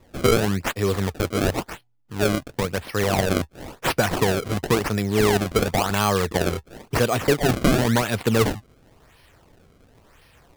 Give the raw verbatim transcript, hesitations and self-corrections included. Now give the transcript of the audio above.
burned who was on the purple list, the, the three hour special, and quoted something really good about an hour ago. He said, I think Obama might have the most